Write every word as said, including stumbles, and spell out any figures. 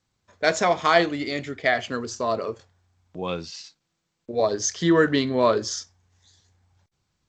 That's how highly Andrew Kashner was thought of. Was. Was. Keyword being was.